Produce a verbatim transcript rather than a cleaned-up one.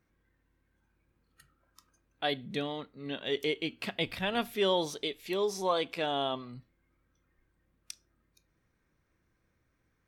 I don't know. It it it kind of feels. It feels like um.